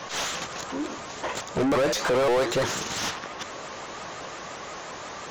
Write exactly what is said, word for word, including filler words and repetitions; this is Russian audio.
убрать караоке.